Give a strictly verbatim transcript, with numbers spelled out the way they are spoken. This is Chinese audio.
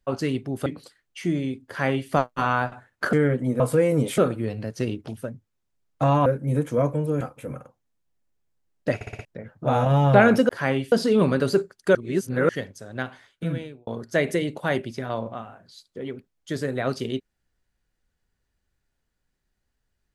这一部分去开发是你的，所以你是客源的这一部分啊，你的主要工作是吗？对对啊，当然这个开，这是因为我们都是个人的选择。那因为我在这一块比较啊、呃、有就是了解一